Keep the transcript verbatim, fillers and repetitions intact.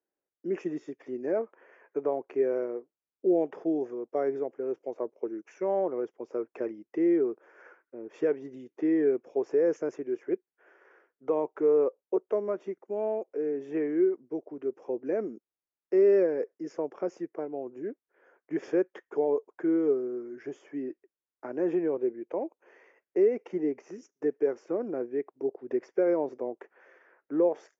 multidisciplinaire, donc euh, où on trouve euh, par exemple les responsables production, les responsables qualité, euh, euh, fiabilité, euh, process, ainsi de suite. Donc euh, automatiquement, euh, j'ai eu beaucoup de problèmes et euh, ils sont principalement dus du fait que, que, euh, je suis un ingénieur débutant et qu'il existe des personnes avec beaucoup d'expérience. Donc, lorsque